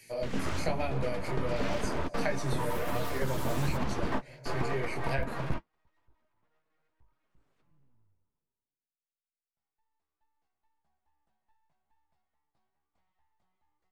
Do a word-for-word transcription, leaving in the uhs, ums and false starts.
呃上万的这个太极拳，然后这个房子升起来，所以这也是不太可能。